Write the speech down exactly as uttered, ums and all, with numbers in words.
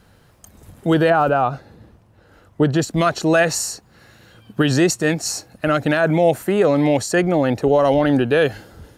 without, uh, with just much less resistance, and I can add more feel and more signal into what I want him to do.